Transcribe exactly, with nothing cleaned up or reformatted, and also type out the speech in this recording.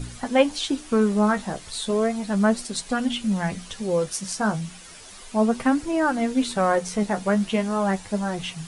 At length she flew right up, soaring at a most astonishing rate towards the sun, while the company on every side set up one general acclamation.